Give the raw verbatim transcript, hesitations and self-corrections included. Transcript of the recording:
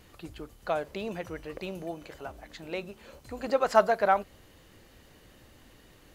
की जो टीम है, ट्विटर टीम, वो उनके खिलाफ एक्शन लेगी, क्योंकि जब असातिज़ा कराम